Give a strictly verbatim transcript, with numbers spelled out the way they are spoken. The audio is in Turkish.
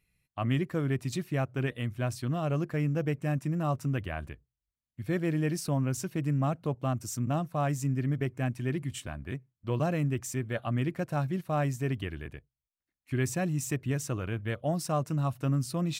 Amerika üretici fiyatları enflasyonu Aralık ayında beklentinin altında geldi. Üfe verileri sonrası Fed'in Mart toplantısından faiz indirimi beklentileri güçlendi, dolar endeksi ve Amerika tahvil faizleri geriledi. Küresel hisse piyasaları ve ons altın haftanın son işlemi